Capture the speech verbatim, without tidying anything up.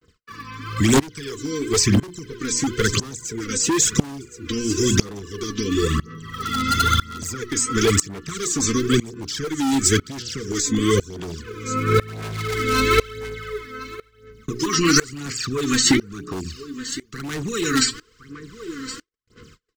Менавіта яго Васільёўка папрасіў перакласці на расійскую «Доўгую дарогу дадому». Запіс на ленце натарыса зроблены ў чэрвені две тысячи восьмого года. У кожнага з нас свой Васіль Быкаў. Пра майго я распавядаю.